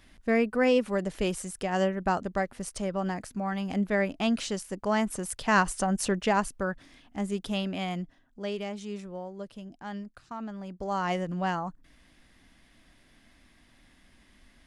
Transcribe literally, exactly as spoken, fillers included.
Very grave were the faces gathered about the breakfast table next morning, and very anxious the glances cast on Sir Jasper as he came in, late as usual, looking uncommonly blithe and well.